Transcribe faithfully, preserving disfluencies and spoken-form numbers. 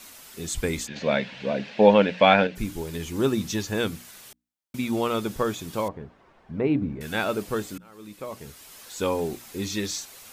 in space. It's like like four hundred, five hundred people, and it's really just him. Maybe one other person talking, maybe, and that other person not really talking. So it's just